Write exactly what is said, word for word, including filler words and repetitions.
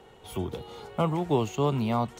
素的。那如果说你要